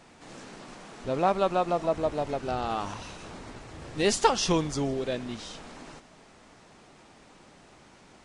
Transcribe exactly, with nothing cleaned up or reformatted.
Bla bla bla bla bla bla bla bla bla bla. Ne, ist doch schon so, oder nicht?